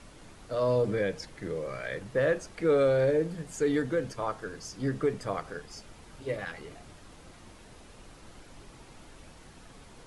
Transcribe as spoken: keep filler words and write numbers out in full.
Oh, that's good. That's good. So you're good talkers. You're good talkers. Yeah, yeah.